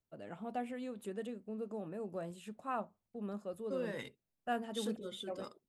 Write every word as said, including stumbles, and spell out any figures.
的，然后但是又觉得这个工作跟我没有关系，是跨部门合作的问题，对，但他就会是的，是的。